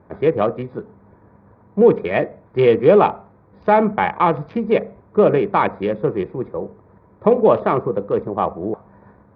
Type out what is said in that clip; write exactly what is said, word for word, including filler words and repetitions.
协调机制，目前解决了三百二十七件各类大企业涉税诉求。通过上述的个性化服务，